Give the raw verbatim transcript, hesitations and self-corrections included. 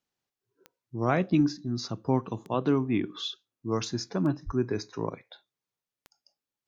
Writings in support of other views were systematically destroyed.